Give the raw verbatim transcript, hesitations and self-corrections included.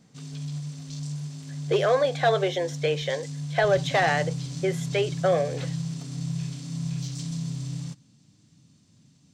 The only television station, Tele Chad, is state-owned.